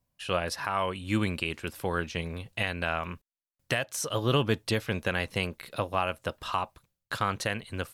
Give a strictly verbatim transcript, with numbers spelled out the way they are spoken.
contextualize how you engage with foraging. And um, that's a little bit different than I think a lot of the pop content in the